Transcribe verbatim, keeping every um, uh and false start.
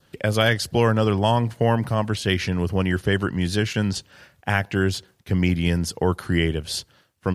as I explore another long-form conversation with one of your favorite musicians, actors, comedians, or creatives. From